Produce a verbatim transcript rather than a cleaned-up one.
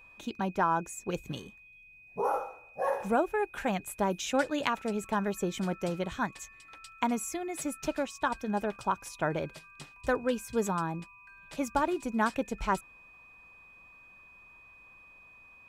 keep my dogs with me. Grover Krantz died shortly after his conversation with David Hunt, and as soon as his ticker stopped, another clock started. The race was on. His body did not get to pass